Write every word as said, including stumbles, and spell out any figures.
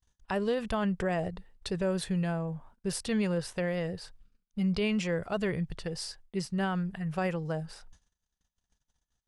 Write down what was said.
I lived on bread, to those who know, the stimulus there is. In danger, other impetus is numb and vital-less.